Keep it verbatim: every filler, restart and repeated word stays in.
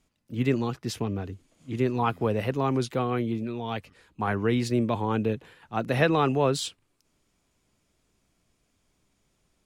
you didn't like this one, Matty. You didn't like where the headline was going. You didn't like my reasoning behind it. Uh, the headline was,